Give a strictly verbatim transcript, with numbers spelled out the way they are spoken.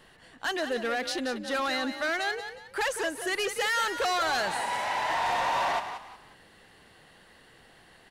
Under the direction of Joanne Fernan, Crescent City Sound Chorus.